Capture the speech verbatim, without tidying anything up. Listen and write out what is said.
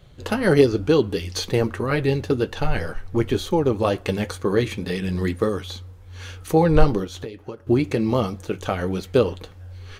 The tire has a build date stamped right into the tire, which is sort of like an expiration date in reverse. Four numbers state what week and month the tire was built.